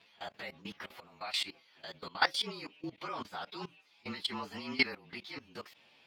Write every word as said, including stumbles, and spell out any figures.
pred mikrofonom vaši domaćini. U prvom satu imat ćemo zanimljive rubrike, dok